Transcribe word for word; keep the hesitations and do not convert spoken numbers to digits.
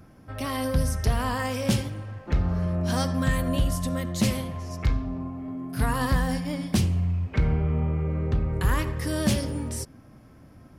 I was dying, hug my knees to my chest, crying. I couldn't.